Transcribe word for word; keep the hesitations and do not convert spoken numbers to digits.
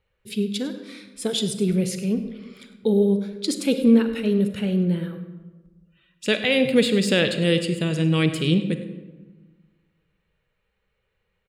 future, such as de-risking, or just taking that pain of pain now. So A M commissioned research in early two thousand nineteen with